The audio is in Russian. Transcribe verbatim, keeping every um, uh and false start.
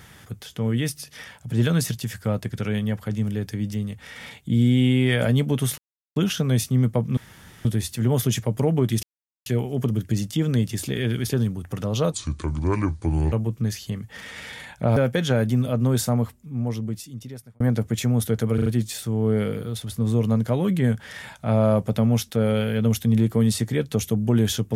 Вот, что есть определенные сертификаты, которые необходимы для этого ведения, и они будут услышаны, с ними, ну, то есть в любом случае попробуют, если опыт будет позитивный, эти исследования будут продолжаться и так далее по работанной схеме. А, опять же, один, одно из самых, может быть, интересных моментов, почему стоит обратить свой, собственно, взор на онкологию, а, потому что, я думаю, что ни для кого не секрет, то, что более